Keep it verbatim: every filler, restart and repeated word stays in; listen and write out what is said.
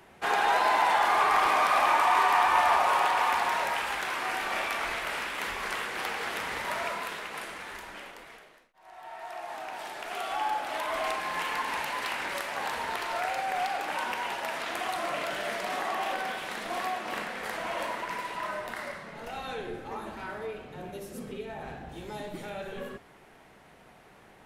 Hello, I'm Harry, and this is Pierre. You may have heard of